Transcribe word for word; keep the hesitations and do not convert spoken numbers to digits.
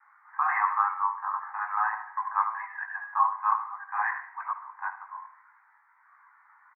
Fully unbundled telephone lines from companies such as Telstra or Sky were not compatible.